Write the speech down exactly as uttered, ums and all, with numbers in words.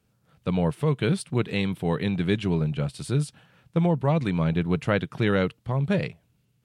The more focused would aim for individual injustices, the more broadly minded would try to clear out Pompeii.